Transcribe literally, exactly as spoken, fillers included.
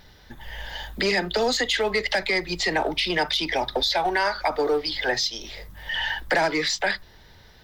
Během toho se člověk také více naučí například o saunách a borových lesích. Právě vztah